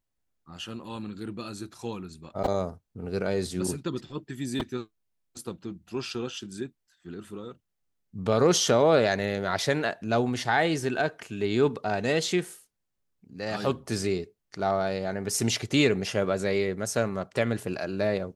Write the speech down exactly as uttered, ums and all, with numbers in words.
عشان اه من غير بقى زيت خالص بقى. اه، من غير اي بس انت زيوت. بتحط فيه زيت يا اسطى؟ بت- بترش رشه زيت في الاير فراير؟ برش اه، يعني عشان لو مش عايز الاكل يبقى ناشف، لا، ايوه. حط زيت. لو يعني بس مش كتير، مش هيبقى زي مثلا ما بتعمل في القلاية